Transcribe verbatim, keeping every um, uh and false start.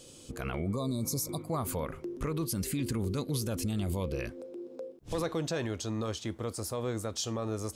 Kanał Goniec z Aquaphor, producent filtrów do uzdatniania wody. Po zakończeniu czynności procesowych zatrzymany został